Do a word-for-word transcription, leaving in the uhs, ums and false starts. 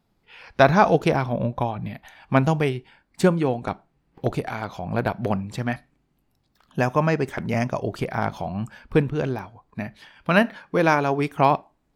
แต่ถ้า โอ เค อาร์ ขององค์กรเนี่ยมันต้องไปเชื่อมโยงกับ โอ เค อาร์ ของระดับบนใช่ไหมแล้วก็ไม่ไปขัดแย้งกับ โอ เค อาร์ ของเพื่อนๆเรานะเพราะนั้นเวลาเราวิเคราะห์